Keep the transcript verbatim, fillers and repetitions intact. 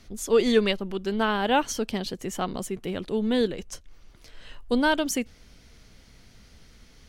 Och i och med att de bodde nära så kanske tillsammans inte helt omöjligt. Och när de sitter